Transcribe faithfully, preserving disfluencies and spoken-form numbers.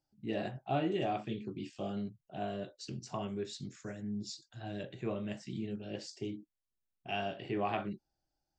Yeah, uh, yeah, I think it'll be fun. Uh, some time with some friends uh, who I met at university, uh, who I haven't.